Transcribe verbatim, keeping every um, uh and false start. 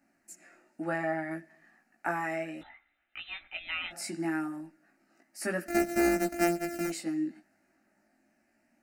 where I to now sort of information